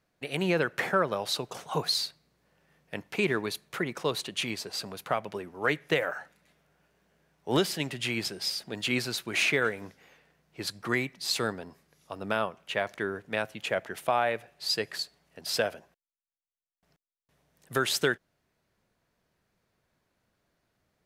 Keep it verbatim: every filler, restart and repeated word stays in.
any other parallel so close. And Peter was pretty close to Jesus and was probably right there, listening to Jesus when Jesus was sharing his great sermon on the Mount, chapter Matthew chapter five, six, and seven. Verse thirteen.